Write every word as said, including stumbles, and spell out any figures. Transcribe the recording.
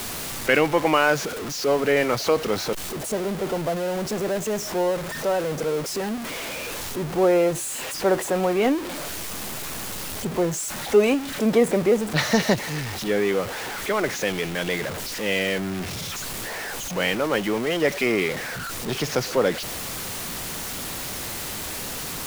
Pero un poco más sobre nosotros. Excelente, compañero. Muchas gracias por toda la introducción. Y pues espero que estén muy bien. Y pues, tú di, ¿quién quieres que empiece? Yo digo, qué bueno que estén bien, me alegra. Eh, bueno, Mayumi, ya que, ya que estás por aquí.